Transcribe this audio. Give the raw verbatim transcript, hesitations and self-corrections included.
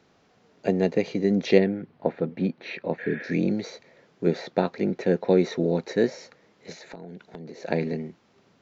Another hidden gem of a beach of your dreams with sparkling turquoise waters is found on this island.